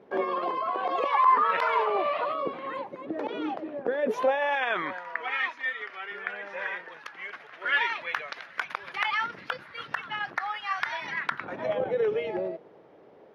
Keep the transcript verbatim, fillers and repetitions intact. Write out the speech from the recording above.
Grand slam! What did I say to you, buddy? What did I say? It was beautiful. Ready? Dad, I was just thinking about going out there. I think we're going to leave.